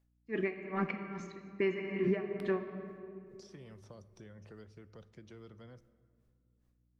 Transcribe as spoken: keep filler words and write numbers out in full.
Ci organizziamo anche le nostre spese per il viaggio. Sì, infatti, anche perché il parcheggio per Venezia